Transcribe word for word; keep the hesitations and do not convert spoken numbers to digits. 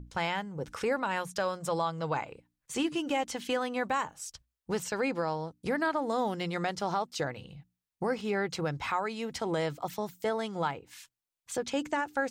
plan with clear milestones along the way, so you can get to feeling your best. With Cerebral, you're not alone in your mental health journey. We're here to empower you to live a fulfilling life. So take that first